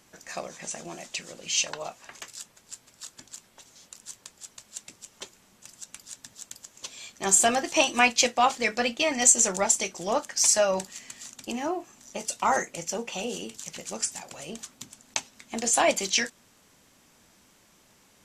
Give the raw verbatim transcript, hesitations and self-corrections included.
color because I want it to really show up. Now some of the paint might chip off there, but again, this is a rustic look, so, you know, it's art. It's okay if it looks that way. And besides, it's your